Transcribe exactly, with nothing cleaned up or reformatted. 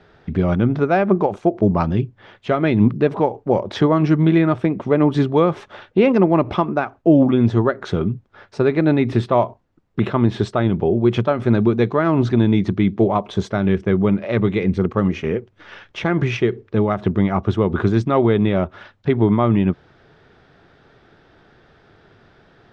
behind them. They haven't got football money. Do you know what I mean? They've got, what, two hundred million, I think Reynolds is worth. He ain't going to want to pump that all into Wrexham. So they're going to need to start becoming sustainable, which I don't think they will. Their ground's going to need to be brought up to standard if they won't ever get into the Premiership. Championship, they will have to bring it up as well, because there's nowhere near. People are moaning